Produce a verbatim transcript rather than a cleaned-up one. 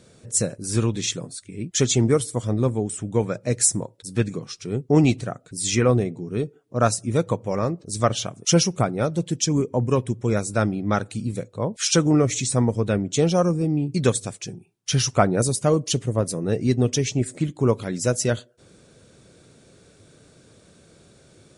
C z Rudy Śląskiej, Przedsiębiorstwo Handlowo-Usługowe Exmod z Bydgoszczy, Unitrak z Zielonej Góry oraz Iveco Poland z Warszawy. Przeszukania dotyczyły obrotu pojazdami marki Iveco, w szczególności samochodami ciężarowymi i dostawczymi. Przeszukania zostały przeprowadzone jednocześnie w kilku lokalizacjach